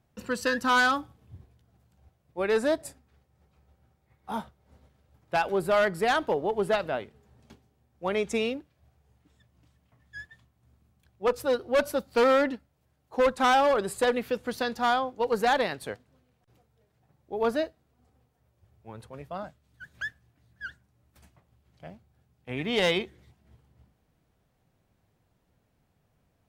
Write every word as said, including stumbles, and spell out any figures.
percentile. What is it? Ah, that was our example. What was that value? one eighteen. What's the, what's the third quartile or the seventy-fifth percentile? What was that answer? What was it? one twenty-five. Okay. eighty-eight.